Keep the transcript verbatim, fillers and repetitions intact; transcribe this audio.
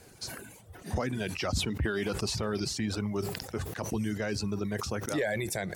quite an adjustment period at the start of the season with a couple new guys into the mix like that. Yeah, anytime